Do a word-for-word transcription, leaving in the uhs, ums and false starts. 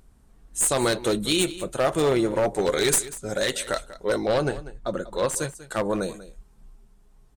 Саме тоді потрапив у Європу рис, гречка, лимони, абрикоси, кавуни.